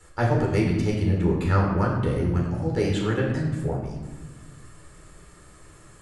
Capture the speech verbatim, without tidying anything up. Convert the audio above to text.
I hope it may be taken into account one day when all days are at an end for me.